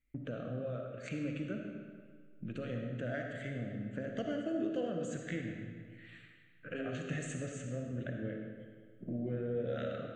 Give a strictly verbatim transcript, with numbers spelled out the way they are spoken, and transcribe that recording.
انت هو خيمه كده، بتوع يعني انت قاعد في خيمه يعني، ف- طبعا فندق طبعا بس في خيمه يعني، آه، عشان تحس بس برضه بالاجواء. و